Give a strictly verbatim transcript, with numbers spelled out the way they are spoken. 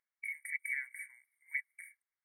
Intercouncil width.